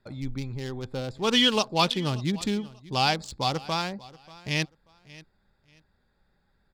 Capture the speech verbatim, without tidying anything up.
you being here with us. Whether you're lo- watching on YouTube, live, Spotify, and